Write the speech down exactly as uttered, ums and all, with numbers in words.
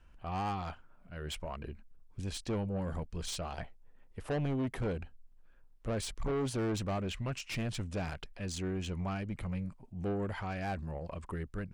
Ah, I responded, with a still more hopeless sigh. If only we could. But I suppose there is about as much chance of that as there is of my becoming Lord High Admiral of Great Britain.